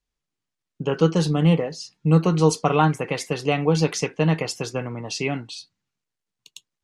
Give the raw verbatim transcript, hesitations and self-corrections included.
De totes maneres, no tots els parlants d'aquestes llengües accepten aquestes denominacions.